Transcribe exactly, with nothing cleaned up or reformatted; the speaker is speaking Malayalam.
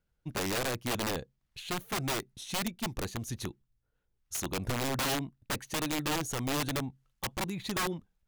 തയ്യാറാക്കിയതിന് ഷെഫ് എന്നെ ശരിക്കും പ്രശംസിച്ചു. സുഗന്ധങ്ങളുടെയും ടെക്സ്ചറുകളുടെയും സംയോജനം അപ്രതീക്ഷിതവും